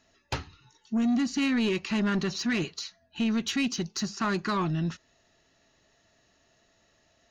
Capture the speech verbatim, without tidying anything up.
When this area came under threat, he retreated to Saigon and